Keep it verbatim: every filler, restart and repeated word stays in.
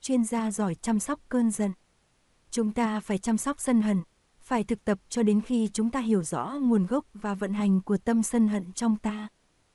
chuyên gia giỏi chăm sóc cơn giận. Chúng ta phải chăm sóc sân hận, phải thực tập cho đến khi chúng ta hiểu rõ nguồn gốc và vận hành của tâm sân hận trong ta.